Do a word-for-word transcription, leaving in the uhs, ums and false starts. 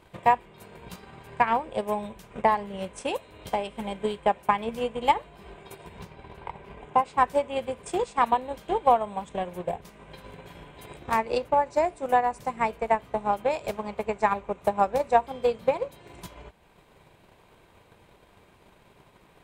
Cup কাউন এবং ডাল নিয়েছি, তাই এখানে দুই কাপ পানি দিয়ে দিলাম। তার সাথে দিয়ে দিচ্ছি সামান্য একটু গরম মশলার গুঁড়া। আর এই পর্যায়ে চুলার আঁচটা হাইতে রাখতে হবে এবং এটাকে জাল করতে হবে। যখন দেখবেন